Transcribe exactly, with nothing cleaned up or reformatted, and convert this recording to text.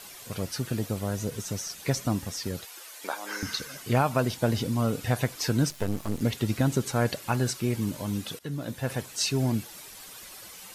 oder zufälligerweise ist das gestern passiert. Und ja, weil ich, weil ich immer Perfektionist bin und möchte die ganze Zeit alles geben und immer in Perfektion.